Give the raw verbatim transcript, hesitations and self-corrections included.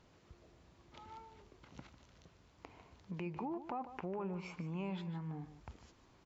бегу по полю снежному